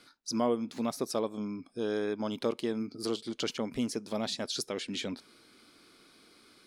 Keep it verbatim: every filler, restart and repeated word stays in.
z małym dwunastocalowym monitorkiem z rozdzielczością pięćset dwanaście na trzysta osiemdziesiąt.